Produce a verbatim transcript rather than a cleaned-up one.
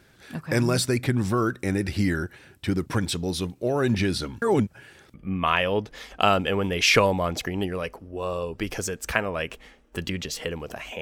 okay. unless they convert and adhere to the principles of Orangism. Mild. Um, and when they show them on screen, you're like, whoa, because it's kind of like the dude just hit him with a